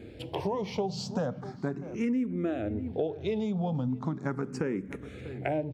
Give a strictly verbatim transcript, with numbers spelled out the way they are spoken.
crucial step that any man or any woman could ever take. And